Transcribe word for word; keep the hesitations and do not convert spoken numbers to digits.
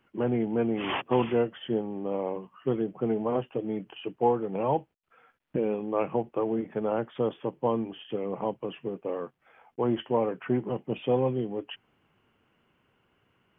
many, many projects in uh, City Quinte West that need support and help. And I hope that we can access the funds to help us with our wastewater treatment facility, which